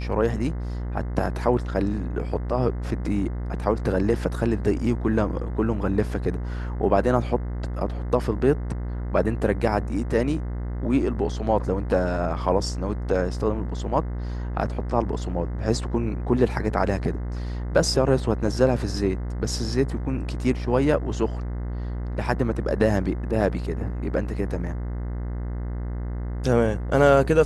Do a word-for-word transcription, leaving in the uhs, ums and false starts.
الشرايح دي، حتى هتحاول تخلي حطها في الدقيق، هتحاول تغلفها تخلي الدقيق كله كله مغلفه كده، وبعدين هتحط هتحطها في البيض، وبعدين ترجعها الدقيق تاني. والبقسماط لو انت خلاص ناوي تستخدم البقسماط هتحطها على البقسماط بحيث تكون كل الحاجات عليها كده بس يا ريس. وهتنزلها في الزيت، بس الزيت يكون كتير شويه وسخن لحد ما تبقى ذهبي ذهبي كده، يبقى انت كده تمام. تمام، انا كده